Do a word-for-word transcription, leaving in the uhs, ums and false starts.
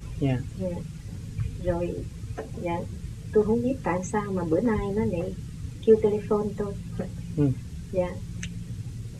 Yeah. Yeah. Rồi dạ, tôi không biết tại sao mà bữa nay nó lại kêu telephone tôi. Ừ. Dạ.